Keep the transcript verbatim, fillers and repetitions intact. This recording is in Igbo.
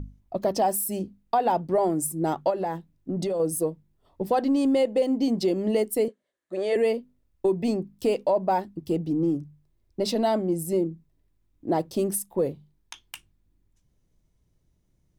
ọkachasị ọla bronze na ọla ndị ọzọ. Ụfọdụ n'ime ebe ndị njem nleta gụnyere Obi nke Ọba nke Benin, National Museum na King Square.